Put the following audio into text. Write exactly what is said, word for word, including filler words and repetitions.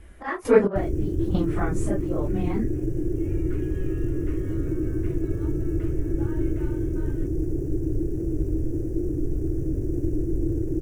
That's where the wet feet came from, said the old man.